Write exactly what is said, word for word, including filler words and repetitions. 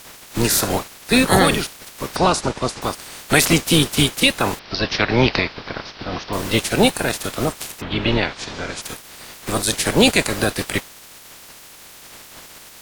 не свой. Ты mm. ходишь, классно, классно, классно. Но если идти, идти, идти, там, за черникой как раз, потому что где черника растет, она в ебенях всегда растет. И вот за черникой, когда ты при